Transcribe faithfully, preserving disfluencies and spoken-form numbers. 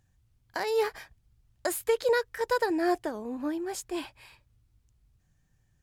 いや、素敵な方だなと思いまして。